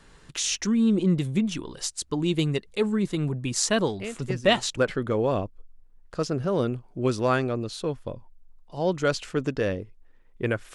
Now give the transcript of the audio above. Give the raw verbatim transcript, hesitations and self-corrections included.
Extreme individualists believing that everything would be settled Aunt for the Izzy best. Let her go up. Cousin Helen was lying on the sofa, all dressed for the day, in a